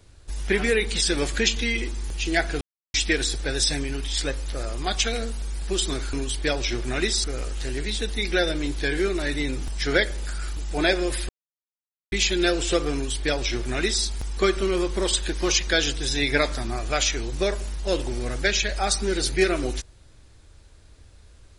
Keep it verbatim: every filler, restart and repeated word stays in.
Прибирайки се в къщи, че някъде четирийсет-петдесет минути след мача, пуснах успял журналист в телевизията и гледам интервю на един човек, поне в пише не особено успял журналист, който на въпроса какво ще кажете за играта на вашия отбор, отговора беше: аз не разбирам от